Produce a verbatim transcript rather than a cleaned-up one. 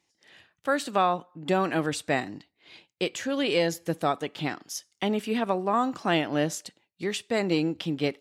First of all, don't overspend. It truly is the thought that counts. And if you have a long client list, your spending can get